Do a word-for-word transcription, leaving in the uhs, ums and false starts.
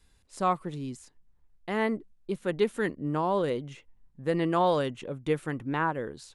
Socrates. And if a different knowledge, then a knowledge of different matters.